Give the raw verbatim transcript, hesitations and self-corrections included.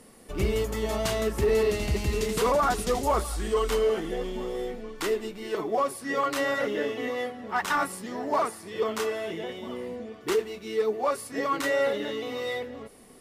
Give me your essay. So I say, what's your name? Baby girl, what's your name? I ask you, what's your name? Baby girl, what's your name?